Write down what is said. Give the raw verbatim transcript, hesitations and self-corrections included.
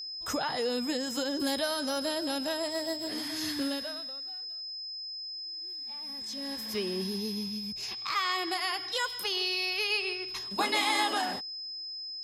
Cry a river, let all of it, let all at your feet. I'm at your feet whenever.